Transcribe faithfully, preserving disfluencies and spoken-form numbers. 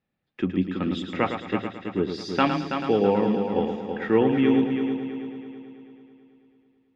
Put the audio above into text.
to be constructed with some form of chromium